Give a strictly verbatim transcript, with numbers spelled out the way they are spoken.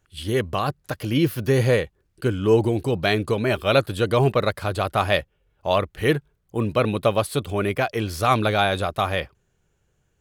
یہ بات تکلیف دہ ہے کہ لوگوں کو بینکوں میں غلط جگہوں پر رکھا جاتا ہے اور پھر ان پر متوسط ہونے کا الزام لگایا جاتا ہے۔